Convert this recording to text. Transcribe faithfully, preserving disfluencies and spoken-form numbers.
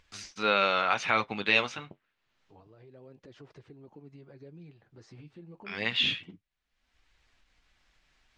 بس آه، عايز حاجة كوميدية مثلا. والله لو انت شفت فيلم كوميدي يبقى جميل، بس في فيلم كوميدي؟ ماشي.